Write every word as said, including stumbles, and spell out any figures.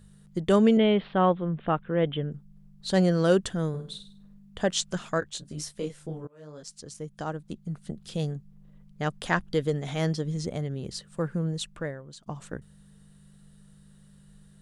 The Domine salvum fac regem, sung in low tones, touched the hearts of these faithful royalists as they thought of the infant king, now captive in the hands of his enemies, for whom this prayer was offered.